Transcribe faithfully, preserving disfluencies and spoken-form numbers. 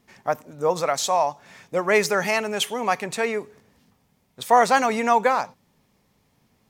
I, those that I saw that raised their hand in this room, I can tell you, as far as I know, you know God.